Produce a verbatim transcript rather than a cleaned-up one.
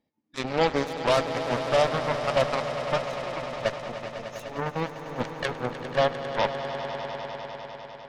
Le nuove squadre portarono alla trasformazione della competizione in un European Cup.